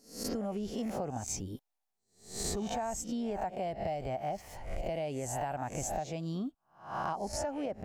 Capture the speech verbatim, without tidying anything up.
nových informací. Součástí je také P D F, které je zdarma ke stažení a obsahuje